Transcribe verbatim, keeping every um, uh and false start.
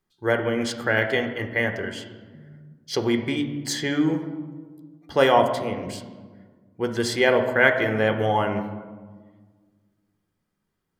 Red Wings, Kraken, and Panthers. So we beat two playoff teams with the Seattle Kraken that won